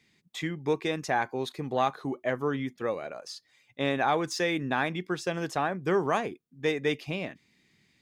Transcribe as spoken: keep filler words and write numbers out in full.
two bookend tackles can block whoever you throw at us. And I would say ninety percent of the time, they're right. They they can.